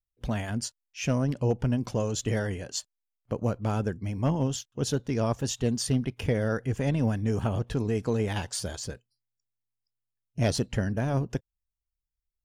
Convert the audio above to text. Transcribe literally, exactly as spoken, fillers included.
plans showing open and closed areas. But what bothered me most was that the office didn't seem to care if anyone knew how to legally access it. As it turned out, the